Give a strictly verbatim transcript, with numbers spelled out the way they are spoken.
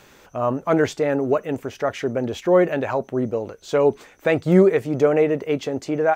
um, understand what infrastructure had been destroyed and to help rebuild it. So thank you if you donated H N T to that.